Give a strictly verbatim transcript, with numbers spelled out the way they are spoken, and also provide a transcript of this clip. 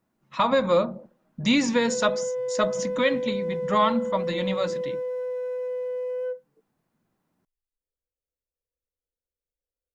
However, these were subs subsequently withdrawn from the university.